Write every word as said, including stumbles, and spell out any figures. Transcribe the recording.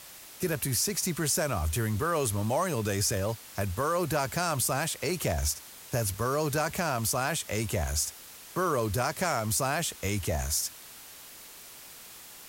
Get up to sixty percent off during Burrow's Memorial Day sale at burrow.com slash ACAST. That's burrow.com slash ACAST. burrow.com slash ACAST.